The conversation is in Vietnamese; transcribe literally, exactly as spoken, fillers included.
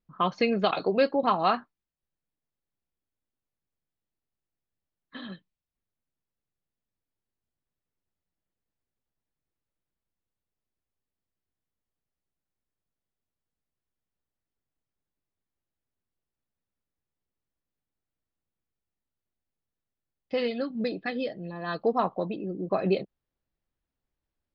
Học sinh giỏi cũng biết cúp học á? Thế đến lúc bị phát hiện là là cúp học có bị gọi điện?